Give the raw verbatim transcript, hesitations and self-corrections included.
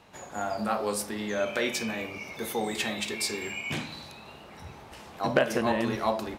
Um, that was the uh, beta name before we changed it to Obly, better name. Obly, Obly